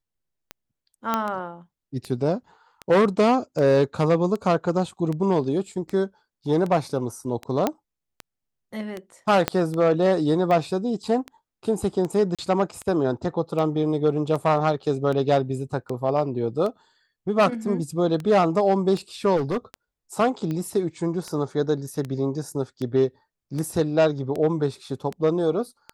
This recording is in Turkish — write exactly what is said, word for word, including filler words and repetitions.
Aa. İTÜ'de. Orada e, kalabalık arkadaş grubun oluyor. Çünkü yeni başlamışsın okula. Evet. Herkes böyle yeni başladığı için kimse kimseyi dışlamak istemiyor. Yani tek oturan birini görünce falan herkes böyle gel bizi takıl falan diyordu. Bir Hı baktım hı. biz böyle bir anda on beş kişi olduk. Sanki lise üçüncü sınıf ya da lise birinci sınıf gibi liseliler gibi on beş kişi toplanıyoruz.